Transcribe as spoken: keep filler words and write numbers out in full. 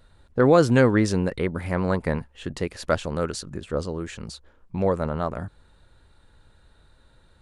There was no reason that Abraham Lincoln should take special notice of these resolutions, more than another.